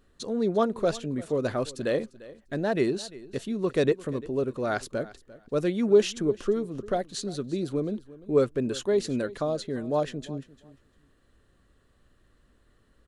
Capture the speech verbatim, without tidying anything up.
There's only one question before the House today, and that is, if you look at it from a political aspect, whether you wish to approve of the practices of these women who have been disgracing their cause here in Washington